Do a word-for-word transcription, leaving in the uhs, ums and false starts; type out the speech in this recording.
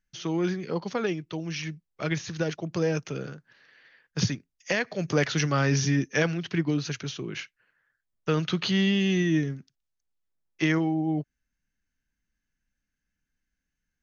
pessoas, é o que eu falei, em tons de agressividade completa. Assim, é complexo demais e é muito perigoso essas pessoas. Tanto que eu